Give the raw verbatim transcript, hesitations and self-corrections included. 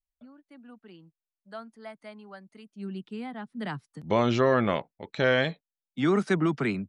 Your blueprint. Don't let anyone treat you like a rough draft. Buongiorno, ok? Your blueprint.